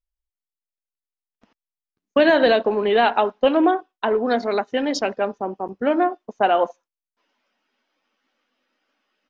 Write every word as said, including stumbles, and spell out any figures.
Fuera de la comunidad autónoma, algunas relaciones alcanzan Pamplona o Zaragoza.